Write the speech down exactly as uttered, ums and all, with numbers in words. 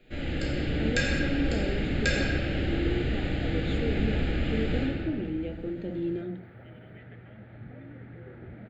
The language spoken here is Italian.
Alessandra è ospitata dal suo viaggio nella famiglia contadina.